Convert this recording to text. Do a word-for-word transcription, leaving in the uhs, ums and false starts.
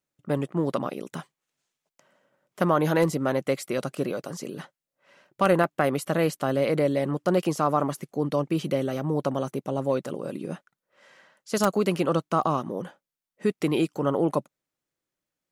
Mennyt muutama ilta. Tämä on ihan ensimmäinen teksti, jota kirjoitan sillä. Pari näppäimistä reistailee edelleen, mutta nekin saa varmasti kuntoon pihdeillä ja muutamalla tipalla voiteluöljyä. Se saa kuitenkin odottaa aamuun. Hyttini ikkunan ulkopuolella